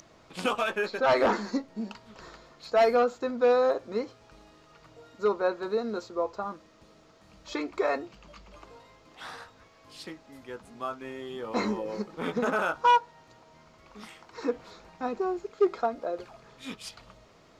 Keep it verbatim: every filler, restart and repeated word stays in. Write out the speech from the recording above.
Steiger! Steiger aus dem Bild! Nicht? So, wer, wer will denn das überhaupt haben? Schinken! Schinken gets money, oh. Alter, das ist viel krank, Alter.